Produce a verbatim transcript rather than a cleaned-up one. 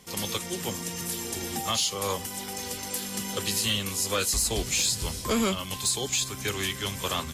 мотоклубом. Наше объединение называется «Сообщество». Uh-huh. Мотосообщество «Первый регион Бараны».